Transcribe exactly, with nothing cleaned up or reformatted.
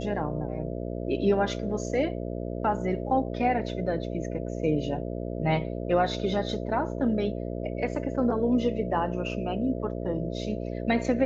geral, né? E, e eu acho que você fazer qualquer atividade física que seja, né? Eu acho que já te traz também essa questão da longevidade, eu acho mega importante, mas você vê